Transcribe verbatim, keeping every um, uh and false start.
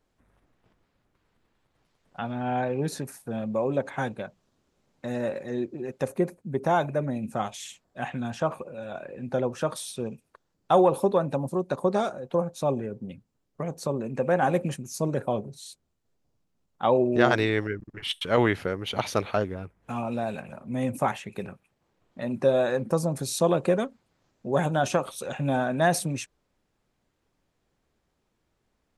انا يوسف بقول لك حاجه. آه، التفكير بتاعك ده ما ينفعش. احنا شخص، آه، انت لو شخص، اول خطوه انت المفروض تاخدها تروح تصلي يا ابني. تروح تصلي، انت باين عليك مش بتصلي خالص. او يعني م- مش قوي، فمش احسن حاجة يعني. اه لا لا لا، ما ينفعش كده. انت انتظم في الصلاه كده. واحنا شخص، احنا ناس مش